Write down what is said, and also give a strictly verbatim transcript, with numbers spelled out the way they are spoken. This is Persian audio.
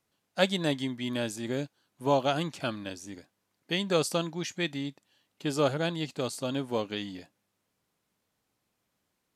اگه نگیم بی‌نظیره، واقعاً کم نظیره. به این داستان گوش بدید که ظاهراً یک داستان واقعیه.